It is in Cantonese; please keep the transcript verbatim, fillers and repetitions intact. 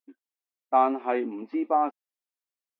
但係唔知巴士